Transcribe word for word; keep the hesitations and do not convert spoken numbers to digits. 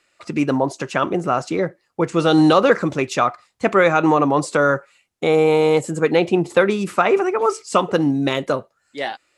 to be the Munster champions last year, which was another complete shock. Tipperary hadn't won a Munster uh, since about nineteen thirty-five, I think it was. Something mental. Yeah.